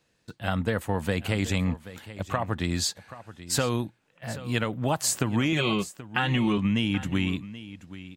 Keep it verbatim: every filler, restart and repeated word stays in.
and therefore vacating uh, properties. So, uh, you know, what's the real annual need we